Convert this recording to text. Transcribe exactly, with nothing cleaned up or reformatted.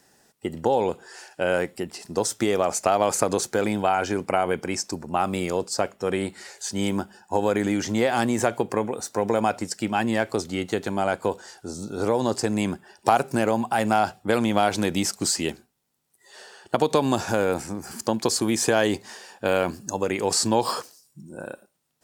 Keď bol, keď dospieval, stával sa dospelým, vážil práve prístup mamy, otca, ktorí s ním hovorili už nie ani ako s problematickým, ani ako s dieťaťom, ale ako s rovnocenným partnerom aj na veľmi vážne diskusie. A potom v tomto súvise aj hovorí o snoch.